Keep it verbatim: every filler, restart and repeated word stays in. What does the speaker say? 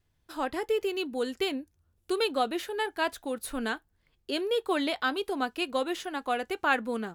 হঠাৎই তিনি বলতেন, তুমি গবেষণার কাজ করছ না, এমনি করলে আমি তোমাকে গবেষণা করাতে পারব না।